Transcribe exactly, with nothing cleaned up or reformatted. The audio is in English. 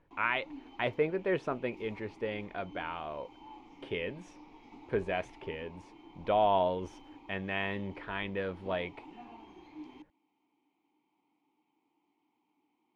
I I think that there's something interesting about kids, possessed kids, dolls, and then kind of like